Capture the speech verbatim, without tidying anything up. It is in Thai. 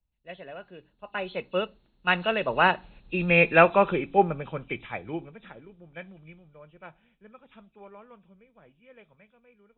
แล้วเสร็จแล้วก็คือพอไปเสร็จปุ๊บมันก็เลยบอกว่าอีเมลแล้วก็คืออีปุ้มมันเป็นคนติดถ่ายรูปมันไม่ถ่ายรูปมุมนั้นมุมนี้มุมโน้นใช่ป่ะแล้วมันก็ทำตัวร้อนรนทนไม่ไหวเหี้ยอะไรของแม่งก็ไม่รู้